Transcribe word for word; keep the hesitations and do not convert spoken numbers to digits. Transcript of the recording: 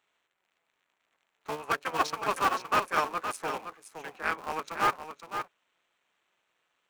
Tozdaki basın pazarında fiyatlar nasıl olur? Çünkü hem alıcılar, alıcılar